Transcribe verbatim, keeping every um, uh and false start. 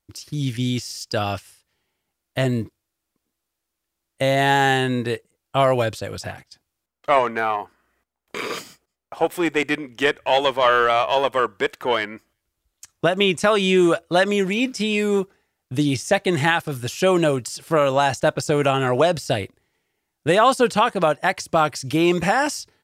T V stuff, and and our website was hacked. Oh no! Hopefully they didn't get all of our uh, all of our Bitcoin. Let me tell you. Let me read to you the second half of the show notes for our last episode on our website. They also talk about Xbox Game Pass,